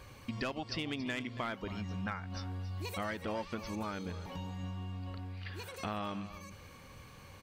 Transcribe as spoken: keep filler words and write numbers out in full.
He double teaming ninety-five, but he's not. All right, the offensive lineman. Um,